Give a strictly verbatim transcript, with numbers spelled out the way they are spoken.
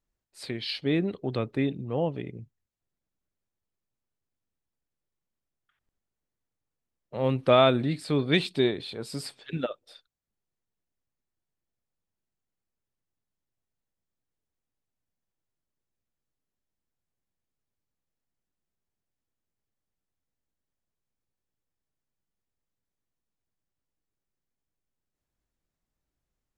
C. Schweden oder D. Norwegen? Und da liegst du richtig. Es ist Finnland.